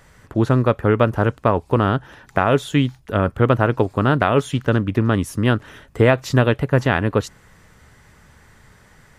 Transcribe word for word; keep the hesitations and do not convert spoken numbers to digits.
보상과 별반 다를 바 없거나 나을 수 있, 어, 별반 다를 거 없거나 나을 수 있다는 믿음만 있으면 대학 진학을 택하지 않을 것이다.